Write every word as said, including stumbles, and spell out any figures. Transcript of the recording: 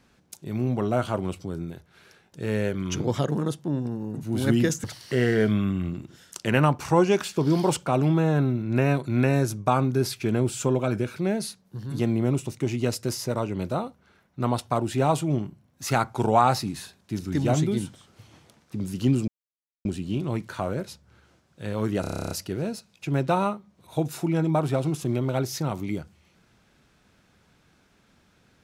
Ήμουν πολλά χαρούμενος που είναι. Ε, και εγώ χαρούμενος που, που με πιέστε. Ε, είναι ένα project στο οποίο προσκαλούμε νέ, νέες μπάντες και νέους σόλο καλλιτέχνες mm-hmm. γεννημένους το δύο χιλιάδες τέσσερα και μετά να μας παρουσιάσουν σε ακροάσεις τη δουλειά τους, τους, την δική τους μουσική, όχι covers, ε, όχι διασκευές και μετά hopefully να την παρουσιάσουμε σε μια μεγάλη συναυλία.